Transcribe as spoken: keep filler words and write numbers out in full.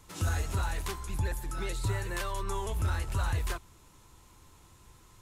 Nightlife, od biznesy w mieście neonów. Nightlife